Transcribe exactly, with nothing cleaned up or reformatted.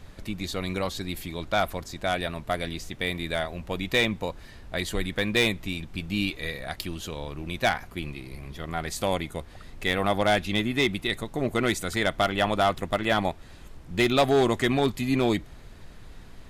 I partiti sono in grosse difficoltà, Forza Italia non paga gli stipendi da un po' di tempo ai suoi dipendenti, il P D eh, ha chiuso l'Unità, quindi un giornale storico che era una voragine di debiti. Ecco, comunque noi stasera parliamo d'altro, parliamo del lavoro che molti di noi